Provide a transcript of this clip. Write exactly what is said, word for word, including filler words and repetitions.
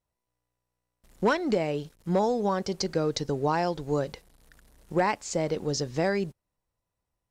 One day, Mole wanted to go to the wild wood. Rat said it was a very